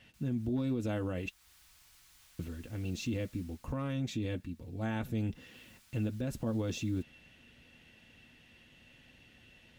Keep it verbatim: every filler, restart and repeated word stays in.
And then boy, was I right. I mean, she had people crying. She had people laughing. And the best part was she was